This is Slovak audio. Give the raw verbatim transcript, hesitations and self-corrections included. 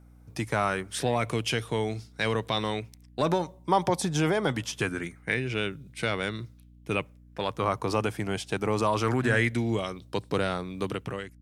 týka aj Slovákov, Čechov, Európanov. Lebo mám pocit, že vieme byť štedrí. Hej? Že, čo ja viem, teda podľa toho, ako zadefinuje štedrosť, ale že ľudia mm. idú a podporia dobré projekty.